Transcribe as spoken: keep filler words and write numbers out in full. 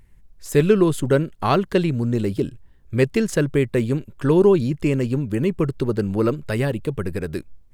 செல்லுலோசுடன் alkali முன்னிலையில் methyl சல்பேட்டையும் குளோரோஈத்தேனையும் வினைப்படுத்துவதன் மூலம் தயாரிக்கப்படுகிறது.